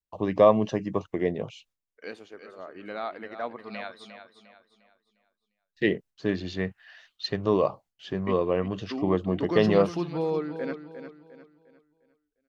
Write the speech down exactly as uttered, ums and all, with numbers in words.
perjudicaba mucho a equipos pequeños. Eso sí es verdad. Y le da, le quita oportunidades. Sí, sí, sí, sí, sin duda, sin ¿Y, duda, pero hay y muchos tú, clubes muy tú consumes pequeños. fútbol en, es-